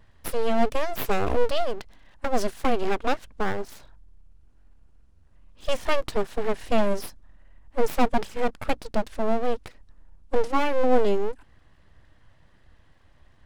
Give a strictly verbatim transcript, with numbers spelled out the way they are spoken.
See you again, sir, indeed. I was afraid you had left Bath. He thanked her for her fears, and said that he had quitted it for a week. On the very morning